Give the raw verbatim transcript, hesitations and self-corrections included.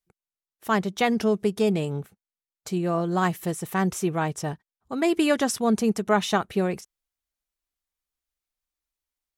find a gentle beginning to your life as a fantasy writer, or maybe you're just wanting to brush up your experience.